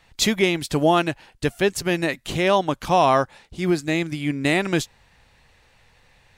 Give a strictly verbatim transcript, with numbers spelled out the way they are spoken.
Two games to one. Defenseman Cale Makar, he was named the unanimous